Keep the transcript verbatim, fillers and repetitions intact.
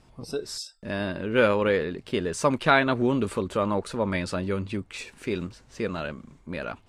Precis. Eh, rödhårig kille. Some Kind of Wonderful tror jag också var med i en sån John Hughes-film senare mera.